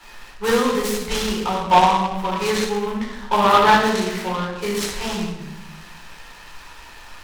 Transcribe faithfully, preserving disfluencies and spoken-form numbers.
Will this be a balm for his wound or a remedy for his pain?